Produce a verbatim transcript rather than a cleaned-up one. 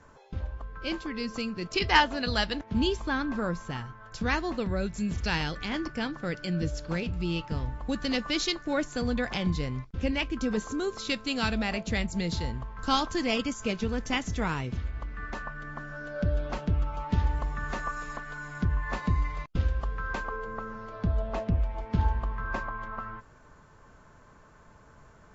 Introducing the two thousand eleven Nissan Versa. Travel the roads in style and comfort in this great vehicle. With an efficient four-cylinder engine connected to a smooth shifting automatic transmission. Call today to schedule a test drive.